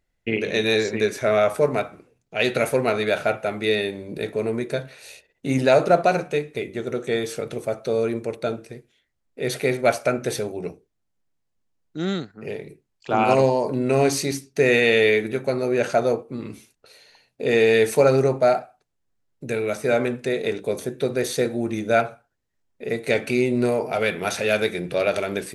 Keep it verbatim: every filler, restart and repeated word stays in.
de, Y de- de sí, esa forma. Hay otras formas de viajar también económicas. Y la otra parte, que yo creo que es otro factor importante, es que es bastante seguro. ujú, Eh, claro, no, no existe, yo cuando he viajado mm, eh, fuera de Europa, desgraciadamente el concepto de seguridad, eh, que aquí no, a ver, más allá de que en todas las grandes